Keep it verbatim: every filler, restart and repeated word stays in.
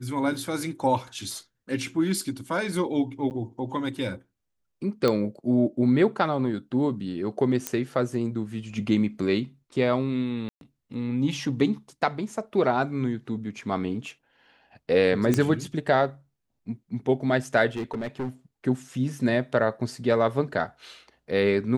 Eles vão lá, eles fazem cortes. É tipo isso que tu faz ou, ou, ou, ou como é que é? Então, o, o meu canal no YouTube, eu comecei fazendo vídeo de gameplay, que é um, um nicho bem, que tá bem saturado no YouTube ultimamente. É, mas eu vou te Entendi. explicar um, um pouco mais tarde aí como é que eu, que eu fiz, né, para conseguir alavancar. É, no